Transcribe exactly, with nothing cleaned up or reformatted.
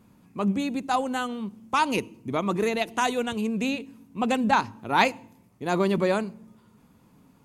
Magbibitaw ng pangit, di ba? Magre-react tayo ng hindi maganda, right? Ginagawa niyo ba 'yon?